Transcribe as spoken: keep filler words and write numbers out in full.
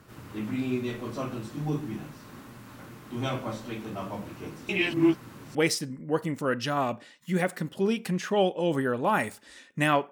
They're bringing in their consultants to work with us, to help us straighten our public health. Wasted working for a job, you have complete control over your life. Now,